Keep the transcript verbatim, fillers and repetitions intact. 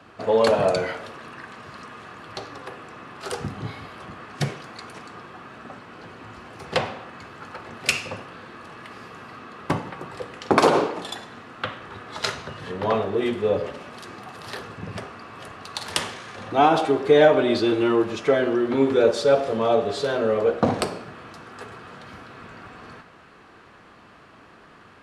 Pull it out of there. You want to leave the nostril cavities in there. We're just trying to remove that septum out of the center of it.